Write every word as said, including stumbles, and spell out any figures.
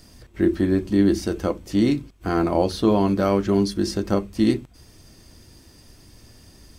repeatedly, we set up T, and also on Dow Jones we set up T.